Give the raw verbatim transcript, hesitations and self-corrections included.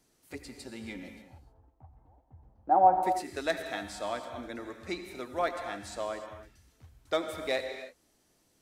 fitted to the unit. Now I've fitted the left hand side, I'm going to repeat for the right hand side. Don't forget,